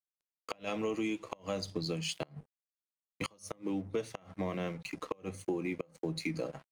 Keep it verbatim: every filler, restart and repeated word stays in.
قلم را روی کاغذ گذاشتم. می‌خواستم به او بفهمانم که کار فوری و فوتی دارم.